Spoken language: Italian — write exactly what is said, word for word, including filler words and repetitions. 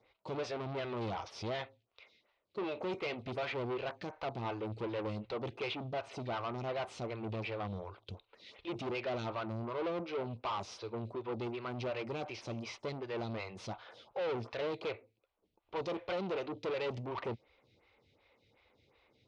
come se non mi annoiassi, eh. Comunque ai tempi facevo il raccattapalle in quell'evento perché ci bazzicava una ragazza che mi piaceva molto. Lì ti regalavano un orologio e un pass con cui potevi mangiare gratis agli stand della mensa, oltre che poter prendere tutte le Red Bull che